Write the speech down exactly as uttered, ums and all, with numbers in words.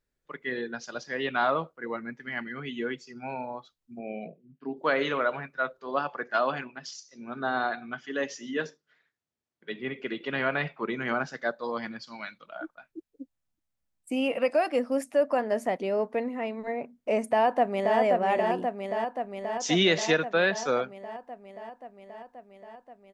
porque la sala se había llenado, pero igualmente mis amigos y yo hicimos como un truco ahí, logramos entrar todos apretados en una, en una, en una fila de sillas. Creí que, creí que nos iban a descubrir, nos iban a sacar todos en ese momento, la verdad. Sí, recuerdo que justo cuando salió Oppenheimer estaba también la de Barbie, también la, también la, Sí, es cierto eso.